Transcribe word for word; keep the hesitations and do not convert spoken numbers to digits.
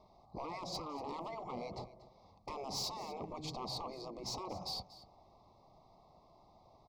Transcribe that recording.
lay aside every weight and the sin which does so easily beset us.